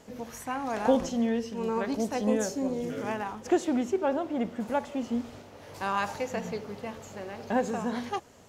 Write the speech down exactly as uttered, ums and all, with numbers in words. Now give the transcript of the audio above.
Pour ça, voilà. Continuez, s'il vous plaît. On a envie que ça continue. Voilà. Est-ce que celui-ci, par exemple, il est plus plat que celui-ci? Alors après, ça, c'est le côté artisanal. Ah, c'est ça.